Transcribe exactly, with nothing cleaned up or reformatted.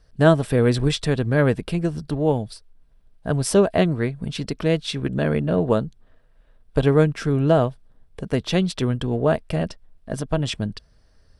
Now the fairies wished her to marry the king of the dwarves, and were so angry when she declared she would marry no one but her own true love that they changed her into a white cat as a punishment.